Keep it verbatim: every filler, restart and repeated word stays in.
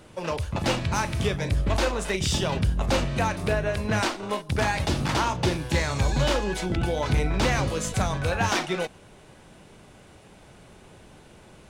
Oh no, I think I've given, my feelings they show. I think I'd better not look back. I've been down a little too long, and now it's time that I get on.